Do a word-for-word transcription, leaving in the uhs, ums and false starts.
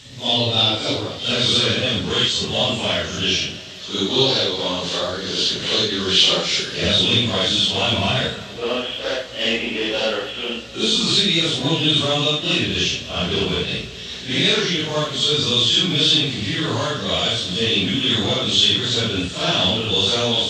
All about cover-up. That's it. Embrace the bonfire tradition. We will have a bonfire because it's completely restructured. Gasoline prices climb higher. Don't expect anything to get better soon. This is the C B S World News Roundup Late Edition. I'm Bill Whitney. The Energy Department says those two missing computer hard drives containing nuclear weapon secrets have been found at Los Alamos